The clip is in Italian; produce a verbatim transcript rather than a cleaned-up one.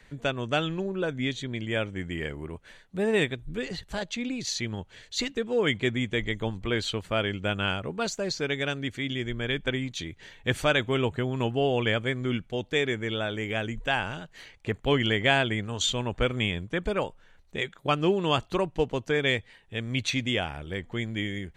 dal nulla dieci miliardi di euro. Vedete, facilissimo. Siete voi che dite che è complesso fare il denaro. Basta essere grandi figli di meretrici e fare quello che uno vuole, avendo il potere della legalità, che poi legali non sono per niente, però eh, quando uno ha troppo potere eh, micidiale, quindi